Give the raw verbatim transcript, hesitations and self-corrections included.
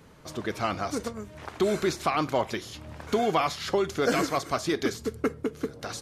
Was du getan hast. Du bist verantwortlich. Du warst schuld für das, was passiert ist. Für das